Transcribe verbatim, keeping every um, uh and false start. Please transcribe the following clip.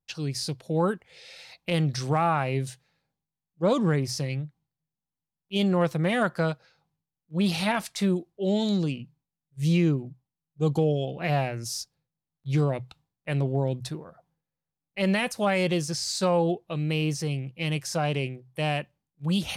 actually support and drive road racing in North America, we have to only view the goal as Europe and the World Tour. And that's why it is so amazing and exciting that we